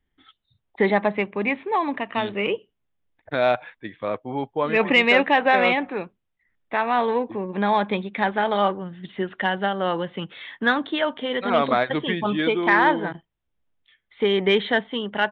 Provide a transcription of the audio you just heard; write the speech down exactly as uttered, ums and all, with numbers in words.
Você já passei por isso? Não, nunca Hum. casei. Ah, tem que falar pro, pro homem Meu pedir em primeiro casamento. casamento. Tá maluco? Não, ó, tem que casar logo. Preciso casar logo, assim. Não que eu queira também, Não, porque mas o assim, quando você pedido. casa, você deixa assim pra